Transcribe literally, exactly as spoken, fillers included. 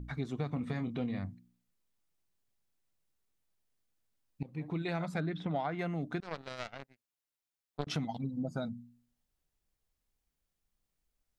احجز وكده اكون فاهم الدنيا يعني. طب بيكون ليها مثلا لبس معين وكده ولا عادي؟ كوتش معين مثلا؟